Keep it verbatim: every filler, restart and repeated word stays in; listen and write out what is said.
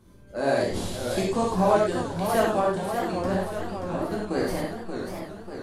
শিক্ষক হওয়ার জন্য টিচার হওয়ার জন্য আবেদন করেছেন।